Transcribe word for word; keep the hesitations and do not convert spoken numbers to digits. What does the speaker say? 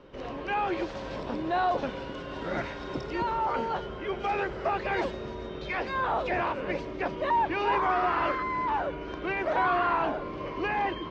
No, you... No! You... You motherfuckers! Get, no. Get off me! You leave her alone! Leave her alone! Lynn!